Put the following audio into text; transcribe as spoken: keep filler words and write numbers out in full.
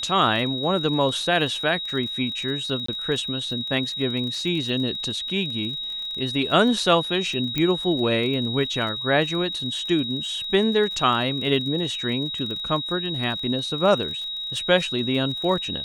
time, one of the most satisfactory features of the Christmas and Thanksgiving season at Tuskegee is the unselfish and beautiful way in which our graduates and students spend their time in administering to the comfort and happiness of others, especially the unfortunate.